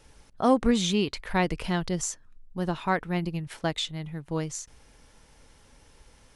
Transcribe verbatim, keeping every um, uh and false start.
"Oh, Brigitte!" cried the Countess, with a heart-rending inflection in her voice.